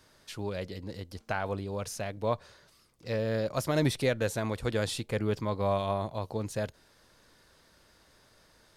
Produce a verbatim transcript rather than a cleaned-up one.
egy, egy, egy távoli országba. E, azt már nem is kérdezem, hogy hogyan sikerült maga a, a koncert.